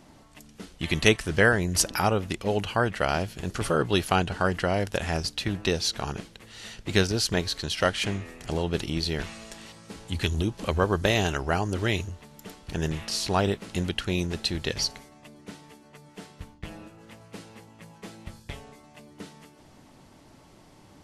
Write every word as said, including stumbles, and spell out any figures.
You can take the bearings out of the old hard drive and preferably find a hard drive that has two discs on it, because this makes construction a little bit easier. You can loop a rubber band around the ring and then slide it in between the two discs.